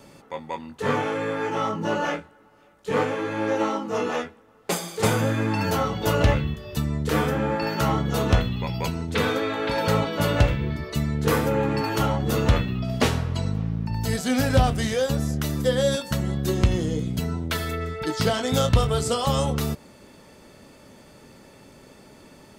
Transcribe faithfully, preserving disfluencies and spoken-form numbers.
Bum bum, turn on the light, turn on the light, turn on the light, turn on the light, bum bum, turn on the light, turn on the light. Isn't it obvious every day? It's shining above us all.